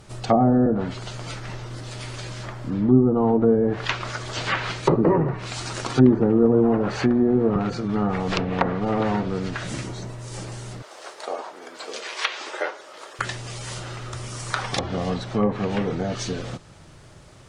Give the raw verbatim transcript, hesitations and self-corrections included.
tired of moving all day. Please, I really want to see you. And I said, no, no, no, no. And then she just talked me into it. Okay. I'll just go over and look at that's it.